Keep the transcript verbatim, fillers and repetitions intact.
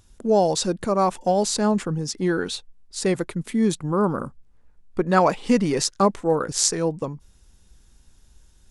walls had cut off all sound from his ears, save a confused murmur, but now a hideous uproar assailed them.